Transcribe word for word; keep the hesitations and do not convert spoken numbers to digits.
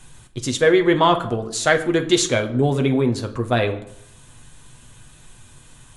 It is very remarkable that southward of Disco, northerly winds have prevailed.